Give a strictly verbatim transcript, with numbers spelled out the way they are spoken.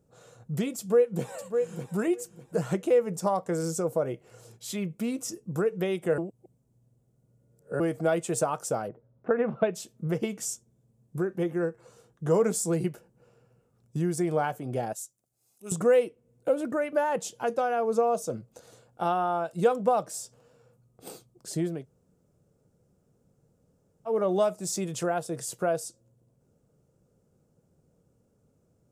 Beats Britt, Britt, Britt, I can't even talk because this is so funny. She beats Britt Baker with nitrous oxide. Pretty much makes Britt Baker go to sleep using laughing gas. It was great. It was a great match. I thought that was awesome. Uh, Young Bucks. Excuse me. I would have loved to see the Jurassic Express